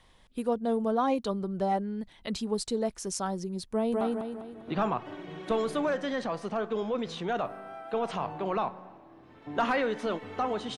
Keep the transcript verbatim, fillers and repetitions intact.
He got no more light on them then, and he was still exercising his brain. 你看嘛，总是为了这件小事，他就跟我莫名其妙的跟我吵，跟我闹。那还有一次，当我去